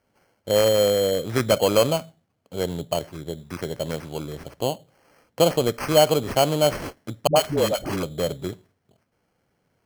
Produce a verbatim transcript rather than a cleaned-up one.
Ε, Δίντα κολόνα, δεν υπάρχει, δεν τίθεται καμία αμφιβολία σε αυτό. Τώρα στο δεξί άκρο της άμυνας υπάρχει ένα ξύλο ντέρμπι.